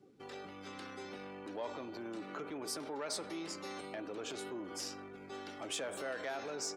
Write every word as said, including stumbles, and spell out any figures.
Welcome to Cooking with Simple Recipes and Delicious Foods. I'm Chef Eric Atlas,